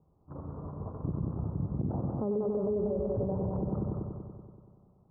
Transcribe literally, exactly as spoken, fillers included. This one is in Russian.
Алиса, выезжай отсюда.